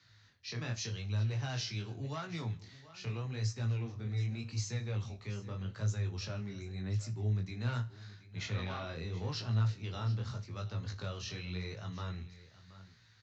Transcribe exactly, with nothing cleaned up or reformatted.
שמאפשרים לה להעשיר אורניום. שלום לסגן אלוף במיל' מיקי סגל, חוקר במרכז הירושלמי לענייני ציבור ומדינה, מי שהיה ראש ענף איראן בחטיבת המחקר של אמ"ן.